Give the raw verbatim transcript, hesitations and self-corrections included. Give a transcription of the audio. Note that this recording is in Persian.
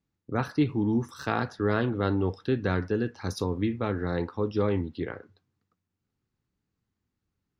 وقتی حروف، خط، رنگ و نقطه در دل تصاویر و رنگها جای می گیرند